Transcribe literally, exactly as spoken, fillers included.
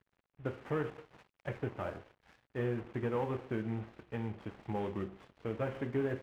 the first exercise is to get all the students into small groups. So it's actually a good